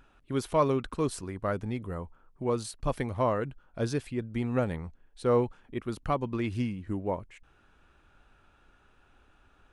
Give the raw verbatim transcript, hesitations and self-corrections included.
He was followed closely by the Negro, who was puffing hard, as if he had been running, so it was probably he who watched.